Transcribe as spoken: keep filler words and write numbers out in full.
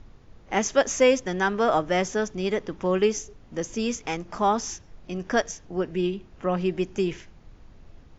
experts says the number of vessels needed to police the seas and costs incurred would be prohibitive